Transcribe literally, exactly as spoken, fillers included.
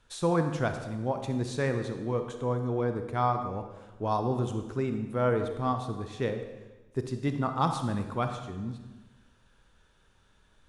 So interested in watching the sailors at work stowing away the cargo while others were cleaning various parts of the ship that he did not ask many questions.